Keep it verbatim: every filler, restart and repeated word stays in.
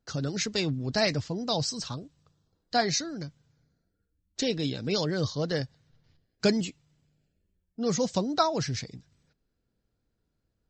可能是被五代的冯道私藏，但是呢，这个也没有任何的根据。那说冯道是谁呢？